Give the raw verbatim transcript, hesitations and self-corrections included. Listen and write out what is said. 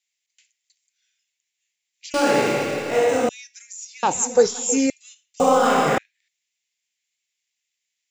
Это мои друзья. Спасибо.